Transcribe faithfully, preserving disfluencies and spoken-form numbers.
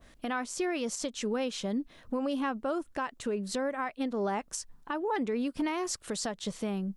In our serious situation, when we have both got to exert our intellects, I wonder you can ask for such a thing.